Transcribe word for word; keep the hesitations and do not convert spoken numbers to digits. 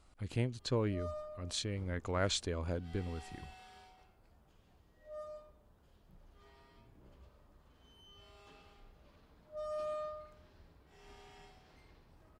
I came to tell you on seeing that Glassdale had been with you.